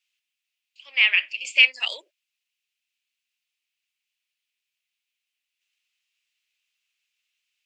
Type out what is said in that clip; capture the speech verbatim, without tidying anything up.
Hôm nào rảnh chị đi xem thử.